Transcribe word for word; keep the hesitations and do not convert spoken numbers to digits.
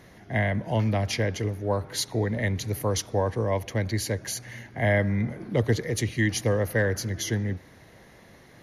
Um, on that schedule of works going into the first quarter of twenty-six. Um, look, it's, it's a huge thoroughfare. It's an extremely